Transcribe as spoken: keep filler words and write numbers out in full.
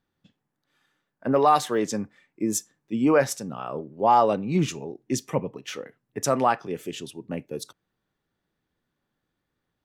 And the last reason is the U S denial, while unusual, is probably true. It's unlikely officials would make those